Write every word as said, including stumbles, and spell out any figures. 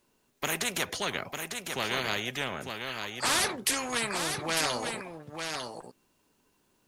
But I did get Pluggo. But I did get Pluggo. Pluggo. How you doing? Pluggo. How you doing? I'm doing I'm well. Doing well.